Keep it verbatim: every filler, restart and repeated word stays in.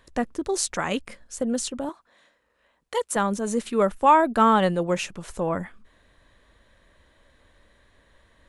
"Respectable strike?" said Mister Bell. "That sounds as if you were far gone in the worship of Thor."